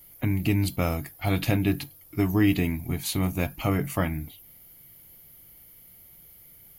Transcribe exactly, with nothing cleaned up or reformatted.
and Ginsberg had attended the reading with some of their poet friends.